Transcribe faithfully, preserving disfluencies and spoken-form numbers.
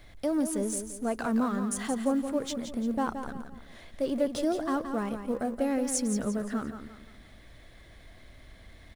Illnesses, like Armand's, have one fortunate thing about them. They either kill outright or are very soon overcome.